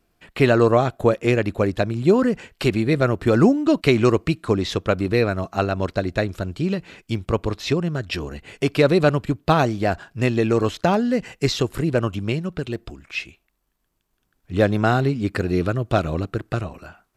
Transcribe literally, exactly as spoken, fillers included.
che la loro acqua era di qualità migliore, che vivevano più a lungo, che i loro piccoli sopravvivevano alla mortalità infantile in proporzione maggiore e che avevano più paglia nelle loro stalle e soffrivano di meno per le pulci. Gli animali gli credevano parola per parola.